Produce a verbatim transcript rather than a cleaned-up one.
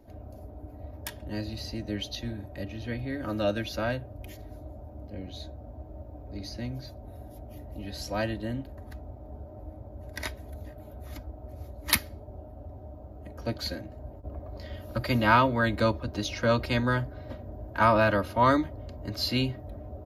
And as you see, there's two edges right here. On the other side, there's these things. You just slide it in. It clicks in. Okay, now we're gonna go put this trail camera out at our farm and see